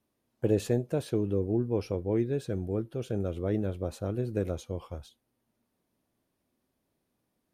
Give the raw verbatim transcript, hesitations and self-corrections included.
Presenta pseudobulbos ovoides envueltos en las vainas basales de las hojas.